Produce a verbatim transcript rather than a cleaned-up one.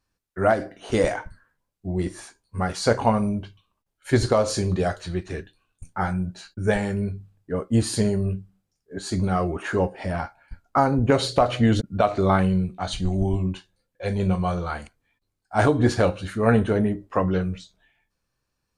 right here with my second physical SIM deactivated, and then your eSIM signal will show up here, and just start using that line as you would any normal line. I hope this helps. If you run into any problems,